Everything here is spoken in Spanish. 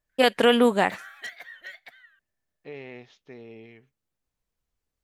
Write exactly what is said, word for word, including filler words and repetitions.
¿Qué otro lugar? Este,